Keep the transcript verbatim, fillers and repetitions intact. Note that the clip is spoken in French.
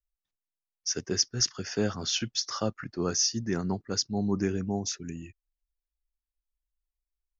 Cette espèce préfère un substrat plutôt acide et un emplacement modérément ensoleillé.